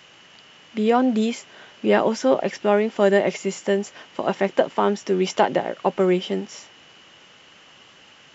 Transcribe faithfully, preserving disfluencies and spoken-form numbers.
beyond these we are also exploring further assistance for affected farms to restart their operations